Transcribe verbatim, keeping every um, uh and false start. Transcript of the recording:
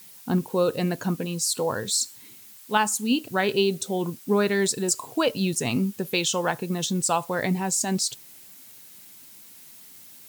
unquote, in the company's stores. Last week, Rite Aid told Reuters it has quit using the facial recognition software and has since